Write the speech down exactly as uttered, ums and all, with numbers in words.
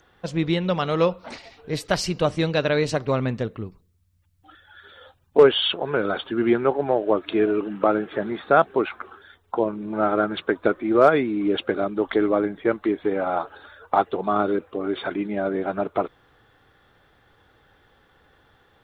¿Estás viviendo, Manolo, esta situación que atraviesa actualmente el club? Pues, hombre, la estoy viviendo como cualquier valencianista, pues con una gran expectativa y esperando que el Valencia empiece a, a tomar por esa línea de ganar partidos.